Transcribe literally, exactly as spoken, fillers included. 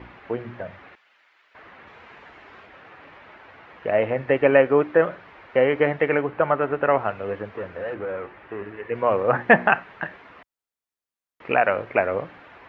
cuenca. Que hay gente que le guste, que hay que gente que le gusta matarse trabajando, que se entiende, ¿eh? Pero, sí, de modo. Claro, claro.